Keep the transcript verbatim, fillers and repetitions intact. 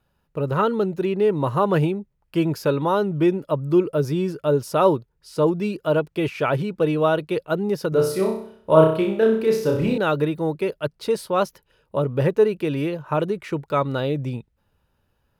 प्रधानमंत्री ने महामहिम king Salman bin Abdulaziz Al Saud, Saudi अरब के शाही परिवार के अन्य सदस्यों और किंगडम के सभी नागरिकों के अच्छे स्वास्थ्य और बेहतरी के लिए हार्दिक शुभकामनाएँ दीं।